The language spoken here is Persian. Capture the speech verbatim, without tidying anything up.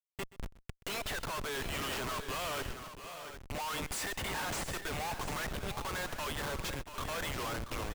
این کتاب ایلوژن آف لایف مایندستی هست که به ما کمک میکنه تا یه همچین کاری رو انجام